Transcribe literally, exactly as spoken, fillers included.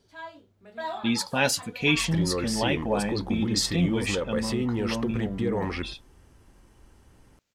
These classifications can likewise be distinguished among colonial wars.